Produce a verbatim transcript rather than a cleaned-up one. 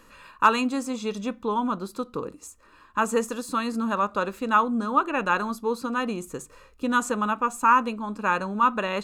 além de exigir diploma dos tutores. As restrições no relatório final não agradaram os bolsonaristas, que na semana passada encontraram uma brecha